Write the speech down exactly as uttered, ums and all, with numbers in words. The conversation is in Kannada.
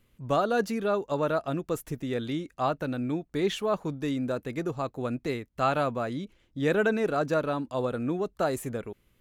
ಬಾಲಾಜಿ ರಾವ್ ಅವರ ಅನುಪಸ್ಥಿತಿಯಲ್ಲಿ, ಆತನನ್ನು ಪೇಶ್ವಾ ಹುದ್ದೆಯಿಂದ ತೆಗೆದುಹಾಕುವಂತೆ ತಾರಾಬಾಯಿ ಎರಡನೇ ರಾಜಾರಾಮ್ ಅವರನ್ನು ಒತ್ತಾಯಿಸಿದರು.